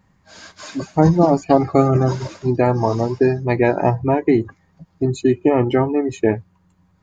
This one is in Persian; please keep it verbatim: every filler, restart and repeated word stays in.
چیزهایی را آسان کنانم نشوندن مانند مگر احمقی؟ این شکلی انجام نمیشه